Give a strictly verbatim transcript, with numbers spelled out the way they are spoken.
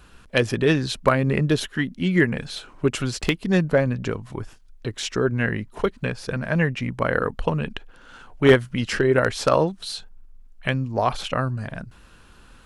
as it is by an indiscreet eagerness, which was taken advantage of with extraordinary quickness and energy by our opponent. We have betrayed ourselves and lost our man.